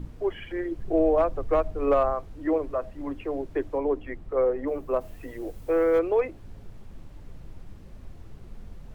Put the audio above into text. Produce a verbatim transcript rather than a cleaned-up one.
Și o altă clasă la Ion Vlasiu, Liceul Tehnologic Ion Vlasiu. Noi